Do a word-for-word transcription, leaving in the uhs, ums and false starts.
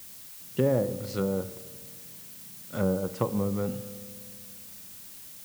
Yeah, it was a, a, a top moment.